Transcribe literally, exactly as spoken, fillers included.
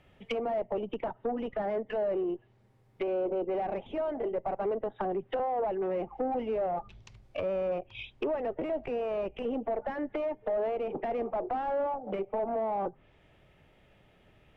el tema de políticas públicas dentro del, de, de, de la región, del departamento de San Cristóbal, nueve de julio. Eh, y bueno, creo que, que es importante poder estar empapado de cómo